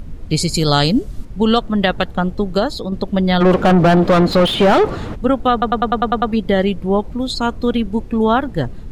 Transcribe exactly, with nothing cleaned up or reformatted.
Di sisi lain, Bulog mendapatkan tugas untuk menyalurkan bantuan sosial berupa lebih dari dua puluh satu ribu keluarga